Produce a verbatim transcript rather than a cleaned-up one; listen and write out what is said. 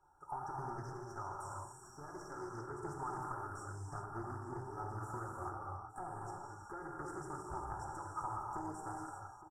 The entrepreneurship jobs. Gary studied the business modifiers and really doing nothing forever. And Gary Business was podcast dot com forward slash